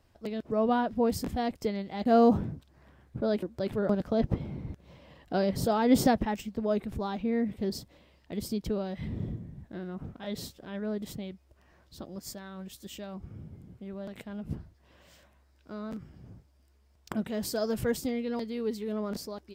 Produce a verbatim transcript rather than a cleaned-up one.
like a robot voice effect and an echo for like like for a clip. Okay, so I just have Patrick the Boy Can Fly here because I just need to uh I don't know I just I really just need something with sound just to show you what it kind of um. Okay, so the first thing you're gonna want to do is you're gonna want to select the